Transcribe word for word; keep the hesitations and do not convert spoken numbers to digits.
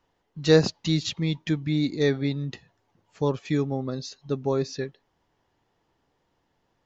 "Just teach me to be a wind for a few moments," the boy said.